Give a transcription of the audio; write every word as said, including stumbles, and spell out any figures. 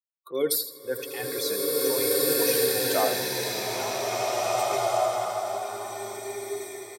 Kurtz left Anderson, joined Washington Star.